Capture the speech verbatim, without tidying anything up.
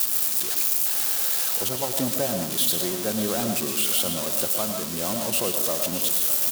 Osavaltion pääministeri Daniel Andrews sanoi, että pandemia on osoittautunut